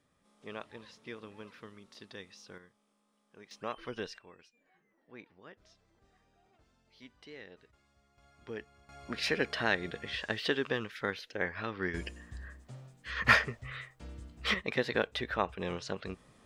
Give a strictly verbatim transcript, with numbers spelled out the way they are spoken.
You're not gonna steal the win from me today, sir. At least not for this course. Wait, what? He did. But we should have tied. I, sh I should have been first there. How rude. I guess I got too confident or something.